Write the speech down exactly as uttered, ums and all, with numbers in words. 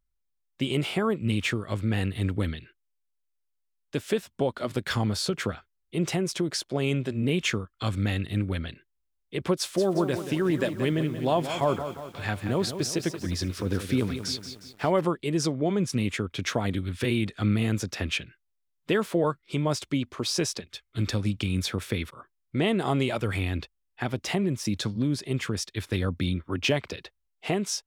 The inherent nature of men and women. The fifth book of the Kama Sutra intends to explain the nature of men and women. It puts forward a theory that women love harder, but have no specific reason for their feelings. However, it is a woman's nature to try to evade a man's attention. Therefore, he must be persistent until he gains her favor. Men, on the other hand, have a tendency to lose interest if they are being rejected. Hence,